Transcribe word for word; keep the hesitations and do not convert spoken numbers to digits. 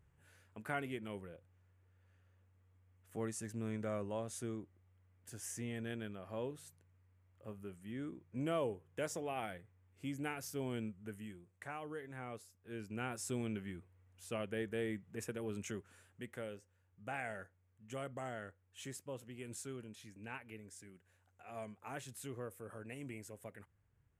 I'm kind of getting over that. forty-six million dollars lawsuit to C N N and the host of The View. No, that's a lie. He's not suing The View. Kyle Rittenhouse is not suing The View. Sorry, they they they said that wasn't true because Bayer, Joy Bayer, she's supposed to be getting sued and she's not getting sued. Um, I should sue her for her name being so fucking.